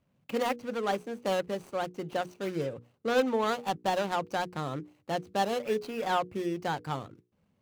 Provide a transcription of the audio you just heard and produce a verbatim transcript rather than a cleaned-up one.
Connect with a licensed therapist selected just for you. Learn more at better help dot com. That's better help dot com.